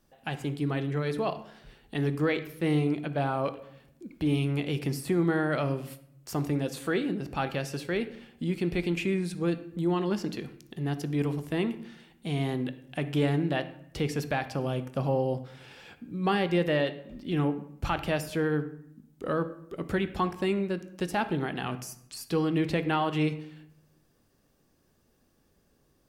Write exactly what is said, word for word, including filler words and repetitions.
I think you might enjoy as well. And the great thing about being a consumer of something that's free, and this podcast is free, you can pick and choose what you want to listen to. And that's a beautiful thing. And again, that takes us back to like the whole, my idea that, you know, podcasts are, are a pretty punk thing that, that's happening right now. It's still a new technology.